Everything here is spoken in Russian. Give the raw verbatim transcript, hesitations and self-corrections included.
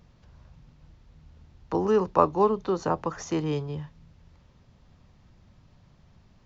плыл по городу запах сирени.